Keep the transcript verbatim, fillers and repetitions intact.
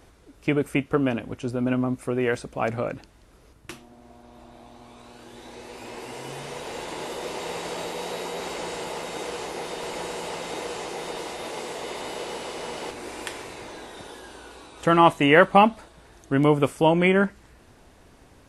cubic feet per minute, which is the minimum for the air-supplied hood. Turn off the air pump, remove the flow meter,